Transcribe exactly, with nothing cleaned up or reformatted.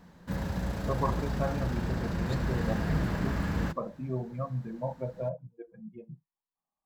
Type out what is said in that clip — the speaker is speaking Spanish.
Fue por tres años vicepresidente de la juventud del partido Unión Demócrata Independiente.